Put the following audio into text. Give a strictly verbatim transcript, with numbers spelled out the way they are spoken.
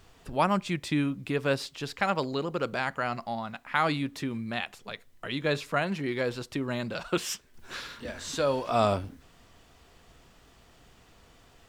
why don't you two give us just kind of a little bit of background on how you two met? Like, are you guys friends or are you guys just two randos? Yeah, so uh,